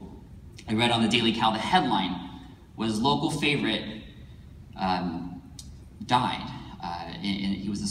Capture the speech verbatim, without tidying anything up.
I read on the Daily Cal, the headline was "Local Favorite um, Died." Uh, and, and he was the